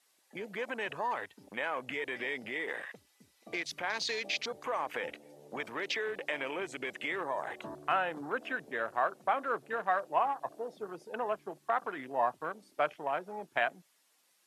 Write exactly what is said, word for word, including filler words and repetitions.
You've given it heart. Now get it in gear. It's Passage to Profit with Richard and Elizabeth Gearhart. I'm Richard Gearhart, founder of Gearhart Law, a full-service intellectual property law firm specializing in patent,